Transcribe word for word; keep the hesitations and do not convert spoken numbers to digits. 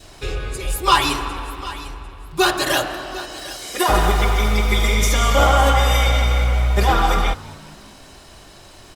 smile बदरक Ram ji की निकली सवारी राम जी